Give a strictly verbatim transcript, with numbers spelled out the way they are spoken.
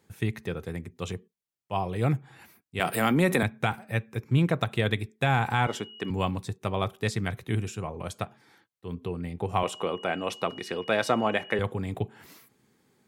fiktiota tietenkin tosi paljon. Ja, ja mä mietin, että et, et minkä takia jotenkin tämä ärsytti mua, mutta sitten tavallaan esimerkit Yhdysvalloista tuntuu niin kuin hauskoilta ja nostalgisilta. Ja samoin ehkä joku niin kuin